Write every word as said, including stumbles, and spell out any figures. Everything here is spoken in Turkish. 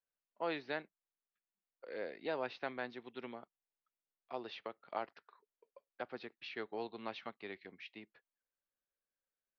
O yüzden, eee, yavaştan bence bu duruma alışmak, artık yapacak bir şey yok, olgunlaşmak gerekiyormuş deyip